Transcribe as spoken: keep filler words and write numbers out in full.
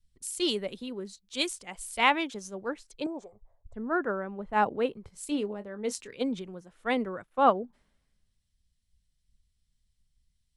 see that he was just as savage as the worst Injun, to murder him without waiting to see whether Mister Injun was a friend or a foe.